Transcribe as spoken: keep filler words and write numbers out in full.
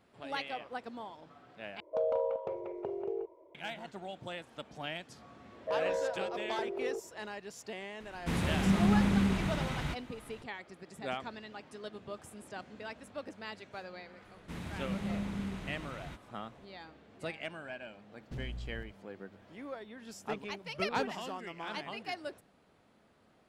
like yeah, a yeah. like a mole. Yeah, yeah. I had to role play as the plant. I was I stood a, a there. Ficus, and I just stand and I. Yeah. So what some people that were like N P C characters that just had yeah. to come in and like deliver books and stuff and be like, "This book is magic, by the way." Like, oh, so okay. Amaretto, huh? Yeah. It's like amaretto, like very cherry flavored. You uh, you're just thinking. I think booze I on the mind. I think I looked.